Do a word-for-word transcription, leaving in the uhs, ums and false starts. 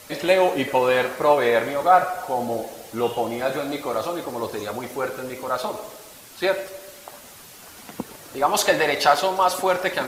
empleo y poder proveer mi hogar como lo ponía yo en mi corazón y como lo tenía muy fuerte en mi corazón, ¿cierto? Digamos que el derechazo más fuerte que a mí